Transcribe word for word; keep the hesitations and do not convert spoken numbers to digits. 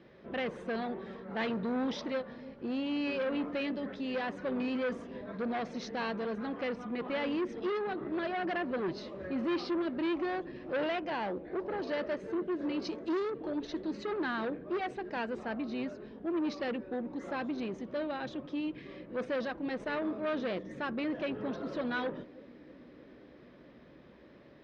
Pressão da indústria, e eu entendo que as famílias do nosso estado, elas não querem se submeter a isso, e o maior agravante, existe uma briga legal. O projeto é simplesmente inconstitucional e essa casa sabe disso, o Ministério Público sabe disso. Então eu acho que você já começar um projeto sabendo que é inconstitucional,